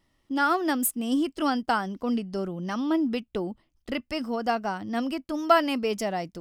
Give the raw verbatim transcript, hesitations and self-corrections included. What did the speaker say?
ನಾವ್ ನಮ್ ಸ್ನೇಹಿತ್ರು ಅಂತ ಅನ್ಕೊಂಡಿದ್ದೋರು ನಮ್ಮನ್ ಬಿಟ್ಟು ಟ್ರಿಪ್ಪಿಗ್ ಹೋದಾಗ ನಮ್ಗೆ ತುಂಬಾನೇ ಬೇಜಾರಾಯ್ತು.